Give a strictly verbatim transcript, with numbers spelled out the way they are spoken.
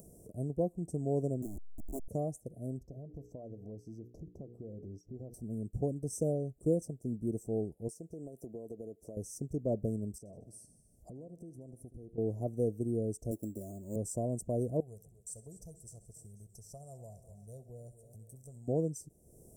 and welcome to More Than a Minute, a podcast that aims to amplify the voices of TikTok creators who have something important to say, create something beautiful, or simply make the world a better place simply by being themselves. A lot of these wonderful people have their videos taken down or are silenced by the algorithm, so we take this opportunity to shine a light on their work and give them more than